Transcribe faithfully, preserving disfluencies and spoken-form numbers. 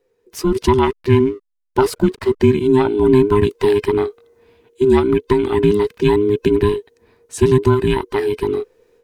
ᱥᱩᱨ ᱪᱟᱞᱟᱜ ᱴᱨᱮᱱ ᱯᱟᱥ ᱠᱚ ᱠᱷᱟᱹᱛᱤᱨ ᱤᱧᱟᱹᱜ ᱢᱚᱱᱮ ᱵᱟᱹᱲᱤᱡ ᱛᱟᱦᱮᱸ ᱠᱟᱱᱟ᱾ ᱤᱧᱟᱹᱜ ᱢᱤᱫᱴᱟᱝ ᱟᱹᱰᱤ ᱞᱟᱹᱠᱛᱤᱭᱟᱱ ᱢᱤᱴᱤᱝ ᱨᱮ ᱥᱮᱞᱮᱫᱚᱜ ᱨᱮᱭᱟᱜ ᱛᱟᱦᱮᱸ ᱠᱟᱱᱟ᱾